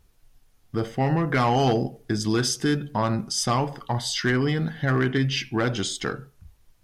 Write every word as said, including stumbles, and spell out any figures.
The former gaol is listed on South Australian Heritage Register.